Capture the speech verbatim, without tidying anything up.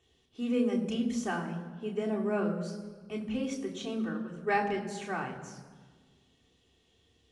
Heaving a deep sigh, he then arose, and paced the chamber with rapid strides.